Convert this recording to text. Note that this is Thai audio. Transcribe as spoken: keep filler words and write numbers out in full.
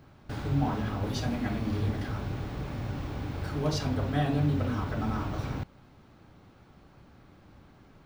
คุณหมออย่าหาว่าดิฉันอย่างนั้นอย่างนี้เลยนะครับคือว่าฉันกับแม่เนี่ยมีปัญหากันมานานแล้วครับ